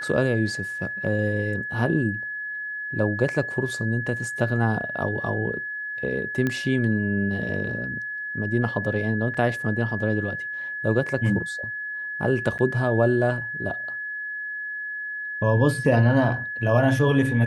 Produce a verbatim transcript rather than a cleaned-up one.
سؤال يا يوسف، آه، هل لو جات لك فرصة ان انت تستغنى او او آه، تمشي من آه، مدينة حضرية، يعني لو انت عايش في مدينة حضرية دلوقتي، لو جات لك مم. فرصة، هل تاخدها ولا لا؟ هو بص، يعني انا لو انا شغلي في